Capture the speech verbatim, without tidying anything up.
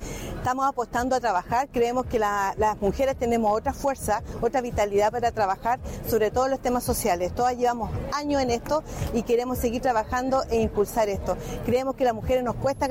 Estamos apostando a trabajar, creemos que la, las mujeres tenemos otra fuerza, otra vitalidad para trabajar, sobre todo en los temas sociales. Todas llevamos años en esto y queremos seguir trabajando e impulsar esto. Creemos que las mujeres nos cuesta